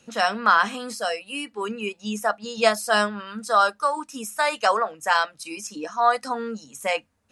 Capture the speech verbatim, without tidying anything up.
長馬興瑞於本月二十二日上午在高鐵西九龍站主持開通儀式